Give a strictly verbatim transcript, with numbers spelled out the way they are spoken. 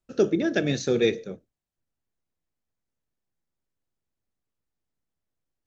tu opinión también sobre esto.